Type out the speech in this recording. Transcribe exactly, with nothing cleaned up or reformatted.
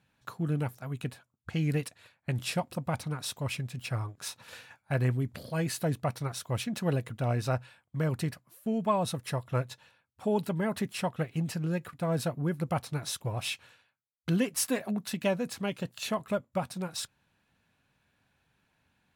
cool enough that we could peel it and chop the butternut squash into chunks. And then we placed those butternut squash into a liquidizer, melted four bars of chocolate, poured the melted chocolate into the liquidizer with the butternut squash, blitzed it all together to make a chocolate butternut squash.